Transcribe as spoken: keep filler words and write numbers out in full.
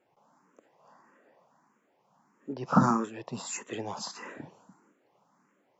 Дип хаус две тысячи тринадцать.